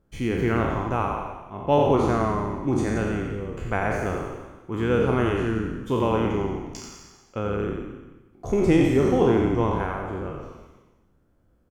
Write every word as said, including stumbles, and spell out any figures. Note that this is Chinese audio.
区也非常的庞大啊，包括像目前的那个 K 百 S 呢，我觉得他们也是做到了一种呃空前绝后的一种状态啊，我觉得。